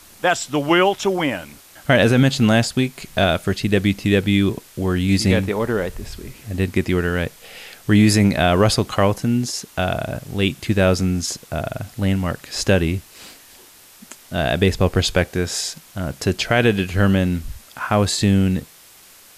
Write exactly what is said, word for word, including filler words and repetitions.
That's the will to win. All right, as I mentioned last week, uh, for T W T W, we're using... You got the order right this week. I did get the order right. We're using uh, Russell Carlton's uh, late two thousands uh, landmark study, uh, Baseball Prospectus, uh, to try to determine how soon